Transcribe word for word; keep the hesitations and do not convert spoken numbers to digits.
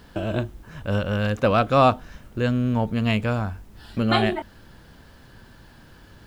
เออเออเออแต่ว่าก็เรื่องงบยังไงก็มึงว่าไง